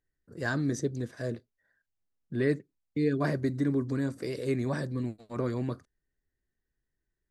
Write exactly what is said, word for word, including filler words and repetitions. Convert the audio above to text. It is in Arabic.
يا عم سيبني في حالي. لقيت ايه؟ واحد بيديني بونبونيه في إيه عيني، واحد من ورايا هم.